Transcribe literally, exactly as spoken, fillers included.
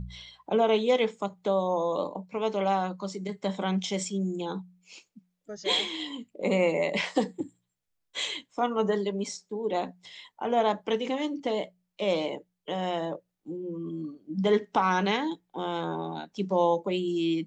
Allora, ieri ho fatto, ho provato la cosiddetta francesigna. Cos'è? E fanno delle misture. Allora, praticamente è eh, mm, del pane, eh, tipo quei